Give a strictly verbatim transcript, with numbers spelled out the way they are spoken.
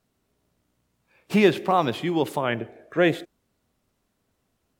He has promised you will find grace.